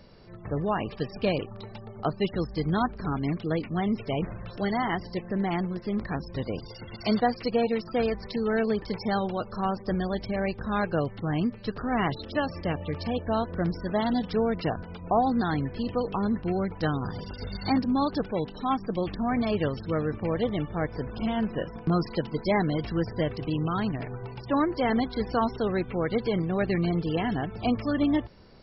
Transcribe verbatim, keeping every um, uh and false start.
The wife escaped. Officials did not comment late Wednesday when asked if the man was in custody. Investigators say it's too early to tell what caused the military cargo plane to crash just after takeoff from Savannah, Georgia. All nine people on board died. And multiple possible tornadoes were reported in parts of Kansas. Most of the damage was said to be minor. Storm damage is also reported in northern Indiana, including a